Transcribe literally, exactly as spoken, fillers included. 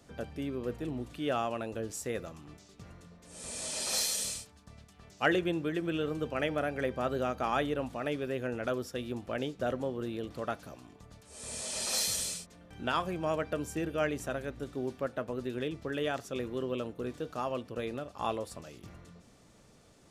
தீ விபத்தில் முக்கிய ஆவணங்கள் சேதம். அழிவின் விளிம்பிலிருந்து பனை மரங்களை பாதுகாக்க ஆயிரம் பனை விதைகள் நடவு செய்யும் பணி தருமபுரியில் தொடக்கம். நாகை மாவட்டம் சீர்காழி சரகத்துக்கு உட்பட்ட பகுதிகளில் பிள்ளையார் சிலை ஊர்வலம் குறித்து காவல்துறையினர் ஆலோசனை.